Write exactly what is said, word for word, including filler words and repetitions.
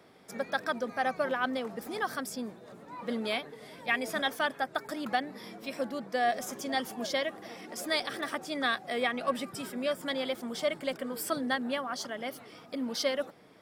بالتقدم بارابور العام ناوي ب اثنين وخمسين بالمئة، يعني سنة الفارطة تقريبا في حدود ستين ألف مشارك. السنة احنا حطينا يعني اوبجيكتيف مئة وثمانية آلاف مشارك، لكن وصلنا مئة وعشرة آلاف المشارك.